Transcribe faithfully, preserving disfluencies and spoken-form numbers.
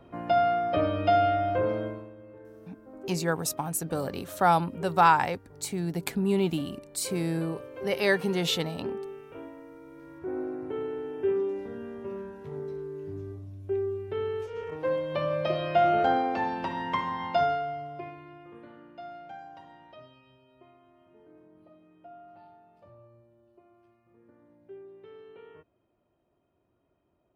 Is your responsibility, from the vibe to the community to the air conditioning.